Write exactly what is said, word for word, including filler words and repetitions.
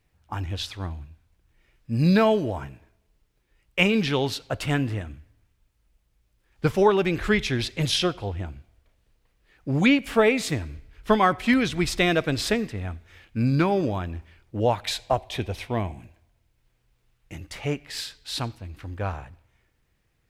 on his throne. No one. Angels attend him. The four living creatures encircle him. We praise him. From our pews, we stand up and sing to him. No one walks up to the throne and takes something from God